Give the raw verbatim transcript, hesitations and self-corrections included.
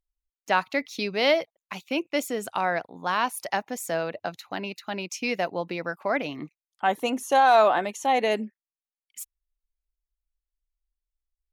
Doctor Cubit, I think this is our last episode of twenty twenty-two that we'll be recording. I think so. I'm excited.